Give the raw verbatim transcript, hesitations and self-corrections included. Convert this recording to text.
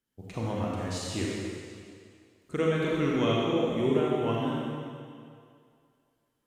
경험하게 하시지요. 그럼에도 불구하고 요람 왕은